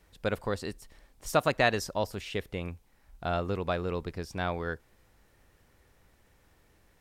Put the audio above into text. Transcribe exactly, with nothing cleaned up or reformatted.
But of course, it's stuff like that is also shifting uh, little by little because now we're